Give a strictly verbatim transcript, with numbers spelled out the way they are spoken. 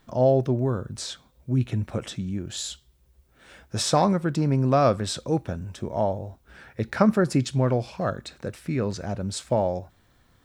all the words we can put to use. The song of redeeming love is open to all. It comforts each mortal heart that feels Adam's fall.